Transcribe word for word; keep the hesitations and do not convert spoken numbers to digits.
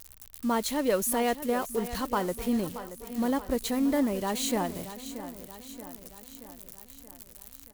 माझ्या व्यवसायातल्या उलथापालथीने मला प्रचंड नैराश्य आलंय.